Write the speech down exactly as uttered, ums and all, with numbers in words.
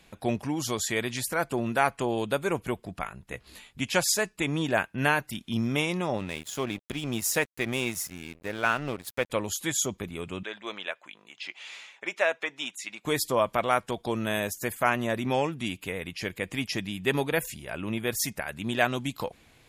concluso si è registrato un dato davvero preoccupante. diciassettemila nati in meno nei soli primi sette mesi dell'anno rispetto allo stesso periodo del duemilaquindici. Rita Pedizzi di questo ha parlato con Stefania Rimoldi, che è ricercatrice di demografia all'Università di Milano Bicocca.